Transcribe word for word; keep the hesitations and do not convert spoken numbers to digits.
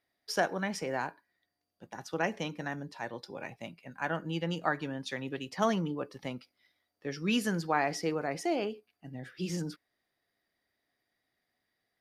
upset when I say that, but that's what I think, and I'm entitled to what I think. And I don't need any arguments or anybody telling me what to think. There's reasons why I say what I say, and there's reasons